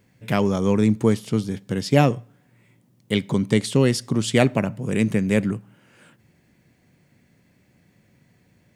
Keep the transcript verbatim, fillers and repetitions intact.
recaudador de impuestos despreciado. El contexto es crucial para poder entenderlo.